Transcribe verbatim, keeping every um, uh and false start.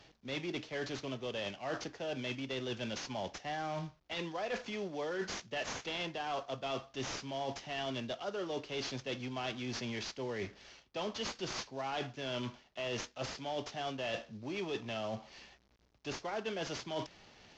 Maybe the character's going to go to Antarctica. Maybe they live in a small town. And write a few words that stand out about this small town and the other locations that you might use in your story. Don't just describe them as a small town that we would know. Describe them as a small